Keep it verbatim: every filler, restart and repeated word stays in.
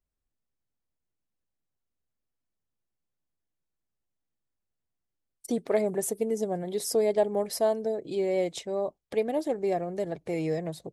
Sí, por ejemplo, este fin de semana yo estoy allá almorzando y de hecho, primero se olvidaron del pedido de nosotros.